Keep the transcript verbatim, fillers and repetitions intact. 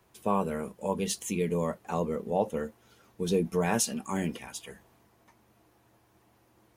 His father, August Theodor Albert Walther, was a brass and iron caster.